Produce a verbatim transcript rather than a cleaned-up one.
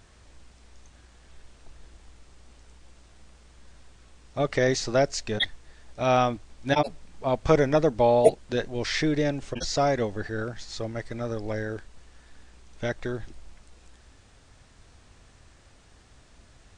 Okay, so that's good. Um, now I'll put another ball that will shoot in from the side over here. So I'll make another layer vector.